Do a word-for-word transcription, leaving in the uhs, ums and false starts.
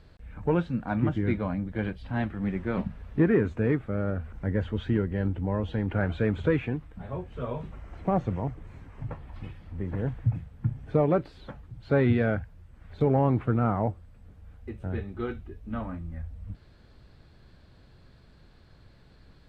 Well, listen, I must be going because it's time for me to go. It is, Dave. Uh, I guess we'll see you again tomorrow, same time, same station. I hope so. It's possible. Be here. So let's say uh, so long for now. It's uh, been good knowing you.